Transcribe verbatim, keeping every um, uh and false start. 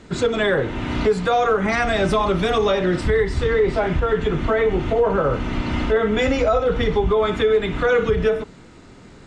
Seminary. His daughter Hannah is on a ventilator. It's very serious. I encourage you to pray for her. There are many other people going through an incredibly difficult